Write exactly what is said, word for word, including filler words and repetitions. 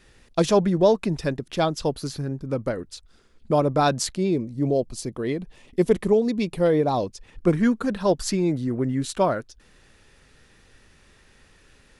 I shall be well content if chance helps us into the boat. Not a bad scheme, Eumolpus agreed, if it could only be carried out, but who could help seeing you when you start?